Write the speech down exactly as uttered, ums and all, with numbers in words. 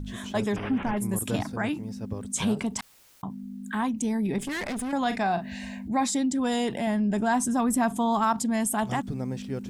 Like there's two sides of this camp, right? Take a towel. I dare you. If you're if you're like a rush into it and the glasses always have full optimist, I, that